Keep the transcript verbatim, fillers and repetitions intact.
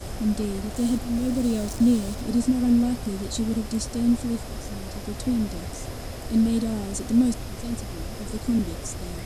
Indeed, if there had been nobody else near, it is not unlikely that she would have disdainfully fascinated between decks, and made eyes, at the most presentable, of the convicts there.